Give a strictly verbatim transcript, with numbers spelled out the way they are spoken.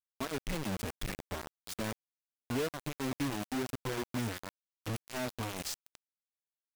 my opinions have changed. So, whatever people do, he is an old man, and he has my